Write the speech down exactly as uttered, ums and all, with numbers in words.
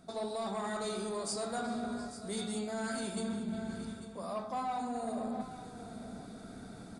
صلى الله عليه وسلم بدمائهم وأقاموا